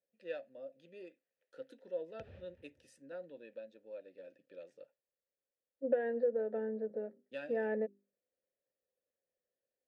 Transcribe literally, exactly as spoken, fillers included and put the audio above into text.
yapma gibi katı kuralların etkisinden dolayı bence bu hale geldik biraz da. Bence de, bence de. Yani, yani